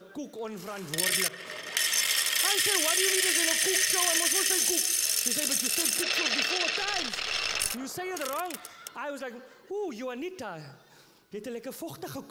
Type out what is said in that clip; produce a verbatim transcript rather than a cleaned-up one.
koek onverantwoordelik. I say, what do you mean there's in a cook show? I must not say cook. He said, but you said cook for before times. You say it wrong. I was like, ooh, Juanita. Jy het 'n lekker vochtige